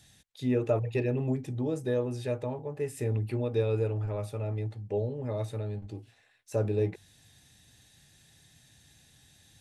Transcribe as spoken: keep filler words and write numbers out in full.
que eu tava querendo muito, e duas delas já estão acontecendo, que uma delas era um relacionamento bom, um relacionamento, sabe, legal.